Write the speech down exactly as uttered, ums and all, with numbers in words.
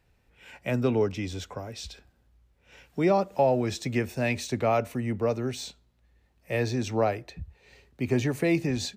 and the Lord Jesus Christ. We ought always to give thanks to God for you, brothers, as is right, because your faith is